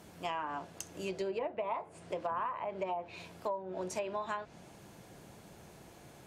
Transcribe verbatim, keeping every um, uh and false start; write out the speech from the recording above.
nga you do your best, diba? And then kung unsay mo hang